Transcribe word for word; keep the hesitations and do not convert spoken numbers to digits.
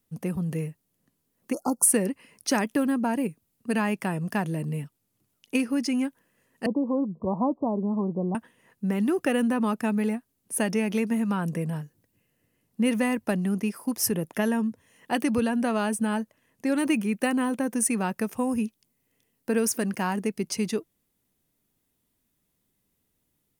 ਤੇ ਹੁੰਦੇ ਆ ਅਤੇ ਅਕਸਰ ਝੱਟ ਉਹਨਾਂ ਬਾਰੇ ਰਾਏ ਕਾਇਮ ਕਰ ਲੈਂਦੇ ਹਾਂ। ਇਹੋ ਜਿਹੀਆਂ ਅਤੇ ਹੋਰ ਬਹੁਤ ਸਾਰੀਆਂ ਹੋਰ ਗੱਲਾਂ ਮੈਨੂੰ ਕਰਨ ਦਾ ਮੌਕਾ ਮਿਲਿਆ ਸਾਡੇ ਅਗਲੇ ਮਹਿਮਾਨ ਦੇ ਨਾਲ। ਨਿਰਵੈਰ ਪੰਨੂ ਦੀ ਖੂਬਸੂਰਤ ਕਲਮ ਅਤੇ ਬੁਲੰਦ ਆਵਾਜ਼ ਨਾਲ ਅਤੇ ਉਹਨਾਂ ਦੇ ਗੀਤਾਂ ਨਾਲ ਤਾਂ ਤੁਸੀਂ ਵਾਕਿਫ ਹੋ ਹੀ, ਪਰ ਉਸ ਫਨਕਾਰ ਦੇ ਪਿੱਛੇ ਜੋ